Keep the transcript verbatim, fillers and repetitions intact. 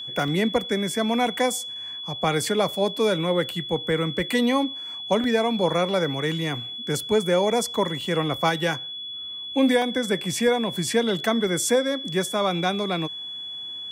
También pertenece a Monarcas. Apareció la foto del nuevo equipo, pero en pequeño olvidaron borrar la de Morelia. Después de horas corrigieron la falla. Un día antes de que hicieran oficial el cambio de sede, ya estaban dando la noticia.